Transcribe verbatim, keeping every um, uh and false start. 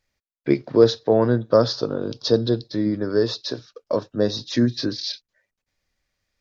Bigg was born in Boston and attended the University of Massachusetts.